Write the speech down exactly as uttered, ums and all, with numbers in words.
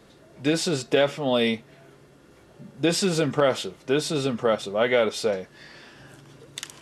this is definitely, this is impressive. This is impressive, I gotta say.